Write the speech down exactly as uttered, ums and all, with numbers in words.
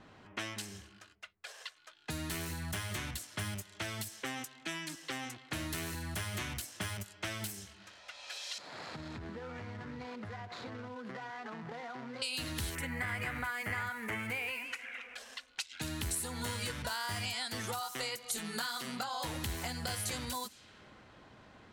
Tonight your mind nominate. So move your body and drop it to mambo and bust your mood.